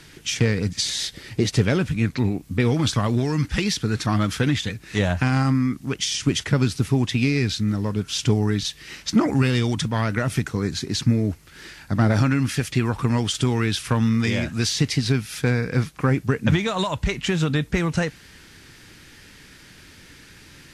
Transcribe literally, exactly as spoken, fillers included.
which, uh, it's it's developing. It'll be almost like War and Peace by the time I've finished it. Yeah. Um, which which covers the forty years and a lot of stories. It's not really autobiographical. It's it's more about one hundred fifty rock and roll stories from the yeah. the cities of uh, of Great Britain. Have you got a lot of pictures, or did people take